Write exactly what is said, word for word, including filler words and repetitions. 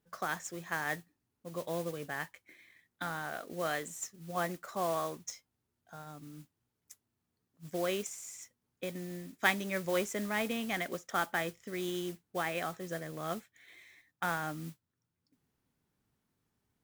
class we had, we'll go all the way back, uh, was one called um, Voice in Finding Your Voice in Writing, and it was taught by three Y A authors that I love. Um,